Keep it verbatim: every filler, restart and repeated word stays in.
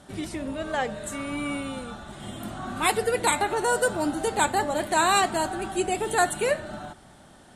কি সুন্দর লাগছে। মা একটু তুমি টাটা করে দাও তো বন্ধুদের, টাটা বলো। টাটা। তুমি কি দেখেছো আজকে?